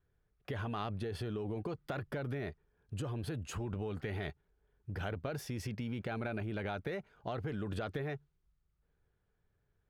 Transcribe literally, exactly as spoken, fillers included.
کہ ہم آپ جیسے لوگوں کو ترک کر دیں جو ہم سے جھوٹ بولتے ہیں، گھر پر سی سی ٹی وی کیمرا نہیں لگاتے اور پھر لٹ جاتے ہیں۔